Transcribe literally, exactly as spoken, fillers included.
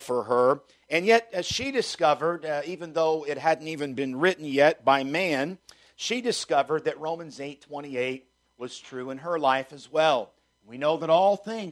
for her. And yet, as she discovered, uh, even though it hadn't even been written yet by man, she discovered that Romans eight twenty-eight was true in her life as well. We know that all things